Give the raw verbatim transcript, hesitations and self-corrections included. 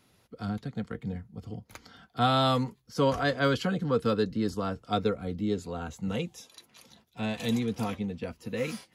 uh, Technic break in there with a hole. Um, so I, I was trying to come up with other ideas last, other ideas last night, uh, and even talking to Jeff today.